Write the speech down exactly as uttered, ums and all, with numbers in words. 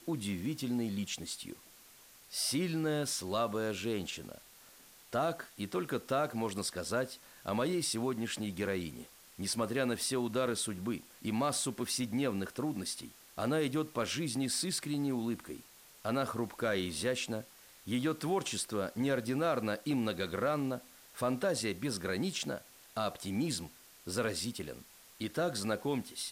удивительной личностью. Сильная, слабая женщина. Так и только так можно сказать о моей сегодняшней героине. Несмотря на все удары судьбы и массу повседневных трудностей, она идет по жизни с искренней улыбкой. Она хрупка и изящна, ее творчество неординарно и многогранно, фантазия безгранична, а оптимизм заразителен. Итак, знакомьтесь,